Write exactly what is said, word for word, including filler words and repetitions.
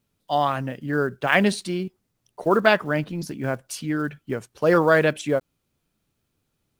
on your dynasty quarterback rankings that you have tiered. You have player write-ups. You have